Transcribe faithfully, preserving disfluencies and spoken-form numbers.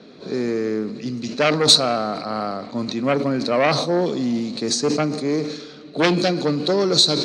eh, invitarlos a, a continuar con el trabajo y que sepan que cuentan con todos los